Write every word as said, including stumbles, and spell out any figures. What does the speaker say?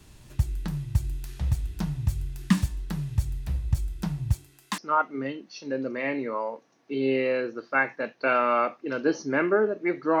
It's not mentioned in the manual is the fact that uh, you know this member that we've drawn